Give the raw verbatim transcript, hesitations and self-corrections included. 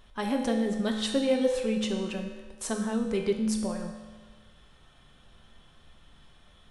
I have done as much for the other three children, but somehow they didn't spoil.